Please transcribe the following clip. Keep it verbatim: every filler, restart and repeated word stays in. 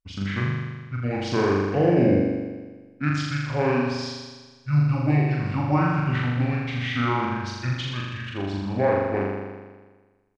People have said, oh, it's because you, you're, will, you're brave because you're willing to share these intimate details of your life. Like,